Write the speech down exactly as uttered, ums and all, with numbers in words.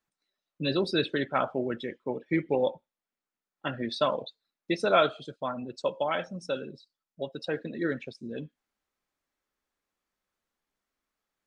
And there's also this really powerful widget called Who Bought and Who Sold. This allows you to find the top buyers and sellers of the token that you're interested in,